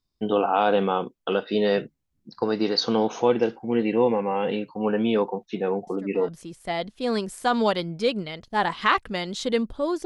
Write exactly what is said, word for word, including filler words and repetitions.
pendolare, ma alla fine, come dire, sono fuori dal comune di Roma, ma il comune mio confina con quello mister di Roma. Bubsy said, feeling somewhat indignant that a hackman should impose